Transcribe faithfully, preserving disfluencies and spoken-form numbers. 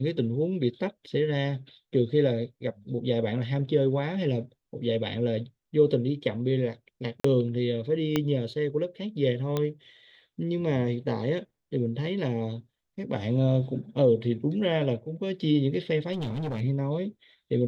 cái tình huống bị tách xảy ra, trừ khi là gặp một vài bạn là ham chơi quá, hay là một vài bạn là vô tình đi chậm bị lạc, lạc đường thì phải đi nhờ xe của lớp khác về thôi. Nhưng mà hiện tại á thì mình thấy là các bạn cũng ờ ừ, thì đúng ra là cũng có chia những cái phe phái nhỏ như bạn hay nói, thì mình